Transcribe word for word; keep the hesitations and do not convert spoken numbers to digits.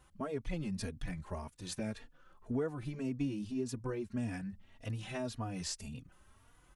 My opinion, said Pencroft, is that, whoever he may be, he is a brave man, and he has my esteem.